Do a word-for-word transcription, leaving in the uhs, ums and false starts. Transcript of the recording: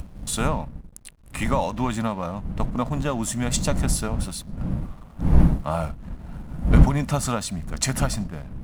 없어요. 귀가 어두워지나 봐요. 덕분에 혼자 웃으며 시작했어요. 썼습니다. 아, 왜 본인 탓을 하십니까? 제 탓인데.